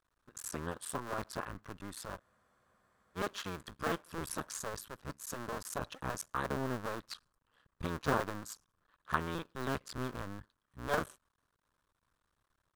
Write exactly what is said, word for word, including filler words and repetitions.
singer, songwriter, and producer. He achieved breakthrough success with hit singles such as I Don't Wanna Wait, Pink Dragons, Honey, Let Me In, No